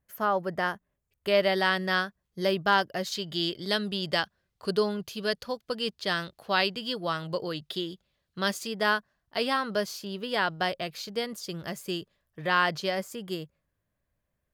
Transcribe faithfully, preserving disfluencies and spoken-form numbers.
ꯐꯥꯎꯕꯗ ꯀꯦꯔꯥꯂꯥꯅ ꯂꯩꯕꯥꯛ ꯑꯁꯤꯒꯤ ꯂꯝꯕꯤꯗ ꯈꯨꯗꯣꯡꯊꯤꯕ ꯊꯣꯛꯄꯒꯤ ꯆꯥꯡ ꯈ꯭ꯋꯥꯏꯗꯒꯤ ꯋꯥꯡꯕ ꯑꯣꯏꯈꯤ, ꯃꯁꯤꯗ ꯑꯌꯥꯝꯕ ꯁꯤꯕ ꯌꯥꯕ ꯑꯦꯛꯁꯤꯗꯦꯟꯠꯁꯤꯡ ꯑꯁꯤ ꯔꯥꯖ꯭ꯌ ꯑꯁꯤꯒꯤ